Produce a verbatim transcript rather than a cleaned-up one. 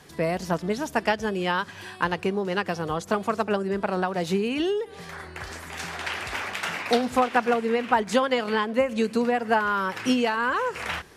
experts, els més destacats n'hi ha en aquest moment a casa nostra. Un fort aplaudiment per la Laura Gil. Un fort aplaudiment pel John Hernández, youtuber d'I A.